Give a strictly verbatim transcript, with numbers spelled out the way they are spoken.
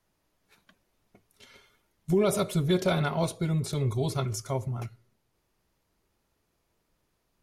Wohlers absolvierte eine Ausbildung zum Großhandelskaufmann.